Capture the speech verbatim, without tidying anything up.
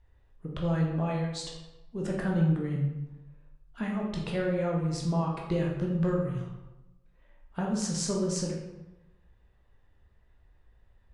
replied Bayerst, with a cunning grin. "I hope to carry out his mock death and burial. I was a solicitor